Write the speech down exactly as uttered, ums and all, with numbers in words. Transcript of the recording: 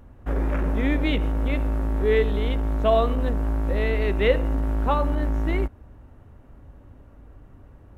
Du virker litt sånn eh, redd, kan en si.